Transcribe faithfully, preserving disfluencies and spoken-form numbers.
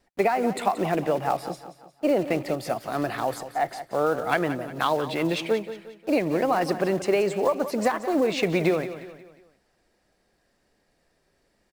The guy who taught me how to build houses, he didn't think to himself, I'm a house expert or I'm in the knowledge industry. He didn't realize it, but in today's world, that's exactly what he should be doing.